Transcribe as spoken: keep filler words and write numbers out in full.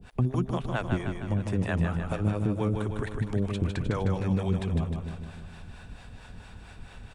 I would not have you, mighty Emma, allow the work of brick and mortars to go on in the winter time.